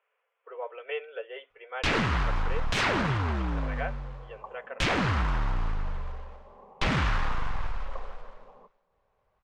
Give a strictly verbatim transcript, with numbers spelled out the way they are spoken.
Probablement la llei primària després carregat i entrar carregat.